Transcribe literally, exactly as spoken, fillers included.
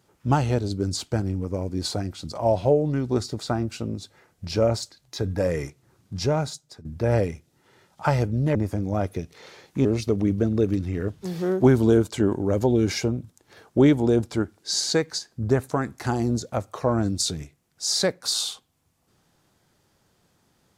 My head has been spinning with all these sanctions. A whole new list of sanctions just today. Just today. I have never anything like it. Years that we've been living here, mm-hmm. we've lived through revolution. We've lived through six different kinds of currency. Six.